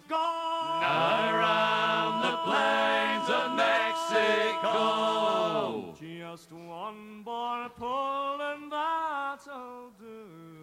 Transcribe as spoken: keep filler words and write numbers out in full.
Gone around the plains of Mexico. Just one more pull and that'll do.